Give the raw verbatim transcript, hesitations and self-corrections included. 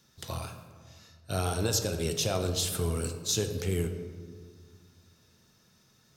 supply. Uh, and that's going to be a challenge for a certain period